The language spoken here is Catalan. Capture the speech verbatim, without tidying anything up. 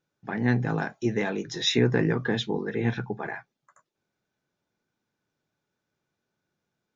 Acompanyen de la idealització d'allò que es voldria recuperar.